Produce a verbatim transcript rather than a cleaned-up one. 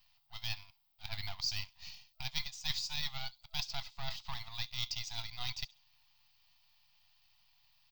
within the heavy metal scene. And I think it's safe to say that the best time for thrash was probably in the late eighties, early nineties.